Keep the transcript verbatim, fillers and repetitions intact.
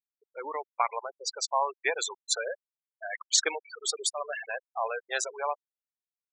Europarlament dneska schválil dvě rezoluce. K Blízkému východu se dostaneme hned, ale mě zaujala